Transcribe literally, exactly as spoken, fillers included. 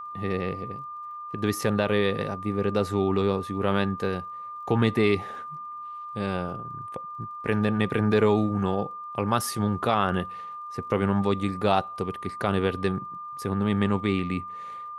E se dovessi andare a vivere da solo, io sicuramente come te eh, fa- prende- ne prenderò uno, al massimo un cane, se proprio non voglio il gatto, perché il cane perde, secondo me, meno peli.